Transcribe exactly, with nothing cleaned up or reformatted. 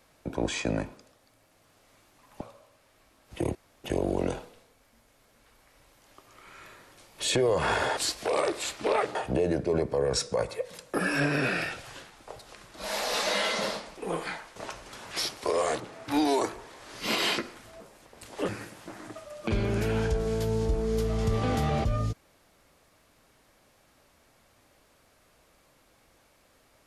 толщины. Тетя Оля. Все, спать, спать. Дяде Толе пора спать. Спать.